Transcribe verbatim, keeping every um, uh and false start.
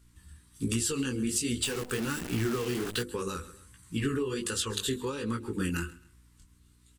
Gizonen bizi itxaropena hirurogei urtekoa da, hirurogeita zortzikoa emakumeena.